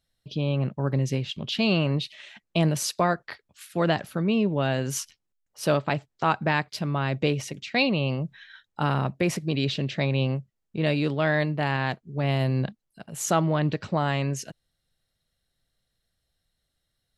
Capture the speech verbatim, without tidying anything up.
and organizational change. And the spark for that for me was, so if I thought back to my basic training, uh, basic mediation training, you know, you learn that when someone declines